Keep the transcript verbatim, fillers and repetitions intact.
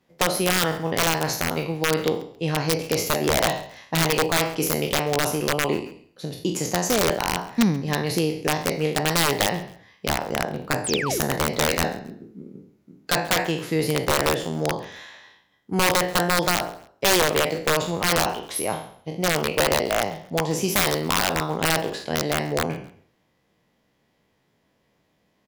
tosiaan, että mun elämässä on niin voitu ihan hetkessä viedä vähän niin kuin kaikki se, mikä mulla silloin oli itsestään selvää. Hmm. Ihan jo siitä lähtee, miltä mä näytän. Ja, ja kaikki, missä mä teen töitä. Ka- kaikki fyysinen terveys on muut. Mutta että multa ei ole viety pois mun ajatuksia. Että ne on niin edelleen. Mun se sisäinen maailma, mun ajatukset on edelleen mun.